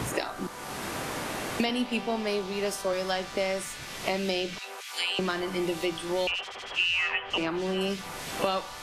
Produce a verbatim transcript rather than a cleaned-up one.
go. Many people may read a story like this and may blame on an individual, family, but